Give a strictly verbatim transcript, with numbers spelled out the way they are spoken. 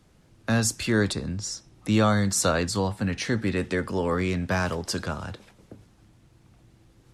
As Puritans, the Ironsides often attributed their glory in battle to God.